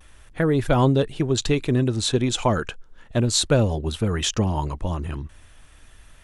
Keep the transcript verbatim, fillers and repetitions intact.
Harry found that he was taken into the city's heart, and a spell was very strong upon him.